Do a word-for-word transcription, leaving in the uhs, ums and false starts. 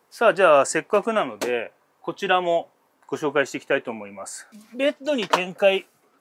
さあ、じゃあせっかくなのでこちらもご紹介していきたいと思います。ベッドに展開